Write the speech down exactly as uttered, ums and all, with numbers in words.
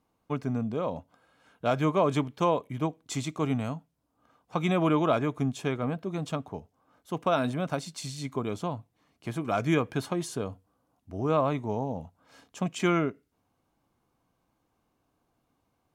듣는데요. 라디오가 어제부터 유독 지직거리네요. 확인해 보려고 라디오 근처에 가면 또 괜찮고 소파에 앉으면 다시 지직거려서 계속 라디오 옆에 서 있어요. 뭐야 이거. 청취율